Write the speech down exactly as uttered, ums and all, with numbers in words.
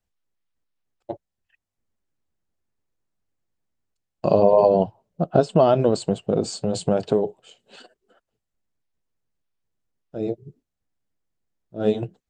اه، اسمع عنه بس مش بس ما سمعتوش. ايوه. ايوه.